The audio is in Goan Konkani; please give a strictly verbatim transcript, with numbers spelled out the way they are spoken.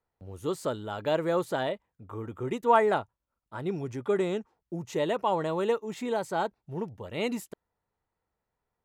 म्हजो सल्लागार वेवसाय घडघडीत वाडला आनी म्हजेकडेन उंचेल्या पांवड्यावयले अशील आसात म्हूण बरें दिसता.